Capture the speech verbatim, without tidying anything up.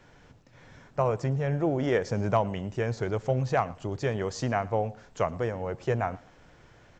到了今天入夜，甚至到明天，随着风向逐渐由西南风转变为偏南。